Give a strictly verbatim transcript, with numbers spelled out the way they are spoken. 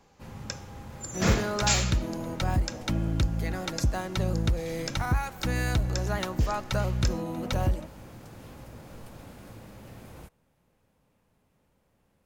I feel like nobody can understand the way I feel, cause I am fucked up totally.